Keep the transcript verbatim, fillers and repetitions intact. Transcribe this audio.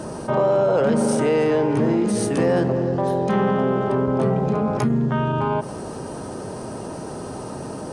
Рассеянный свет.